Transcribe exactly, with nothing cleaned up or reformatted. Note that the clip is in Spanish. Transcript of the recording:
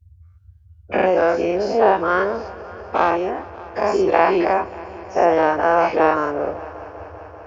Retorciéndose las manos, pálida, casi trágica, se adelantaba exclamando: